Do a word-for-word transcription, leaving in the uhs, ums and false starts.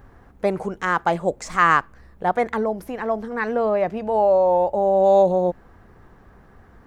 เป็นคุณอาไปหกฉากแล้วเป็นอารมณ์ซีนอารมณ์ทั้งนั้นเลยอ่ะพี่โบโอ้